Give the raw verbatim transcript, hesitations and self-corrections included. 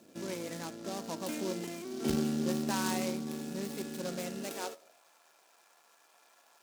เวนะครับก็ขอขอบคุณ The Sky Music Tournament นะครับ